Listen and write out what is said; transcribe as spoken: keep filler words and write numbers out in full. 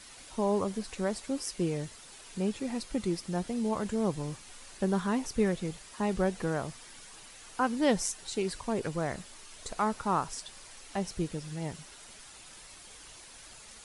whole of this terrestrial sphere, nature has produced nothing more adorable than the high-spirited, high-bred girl. Of this she is quite aware. To our cost, I speak as a man.